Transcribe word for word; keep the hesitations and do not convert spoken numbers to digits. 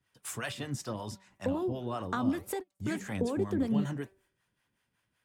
fresh installs, and a whole lot of love. You transformed one hundred